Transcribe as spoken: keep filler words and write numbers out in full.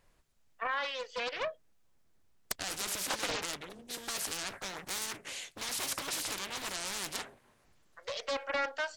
Ay, ¿en serio? Ella es súper linda, se va a acordar. No sé cómo se hubiera enamorado de ella. De, de pronto